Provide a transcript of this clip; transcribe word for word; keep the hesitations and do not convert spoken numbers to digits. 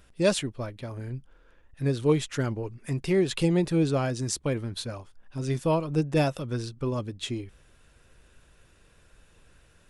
"Yes," replied Calhoun, and his voice trembled, and tears came into his eyes in spite of himself, as he thought of the death of his beloved chief.